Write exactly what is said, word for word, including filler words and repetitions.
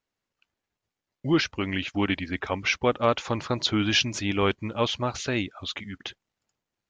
Ursprünglich wurde diese Kampfsportart von französischen Seeleuten aus Marseille ausgeübt.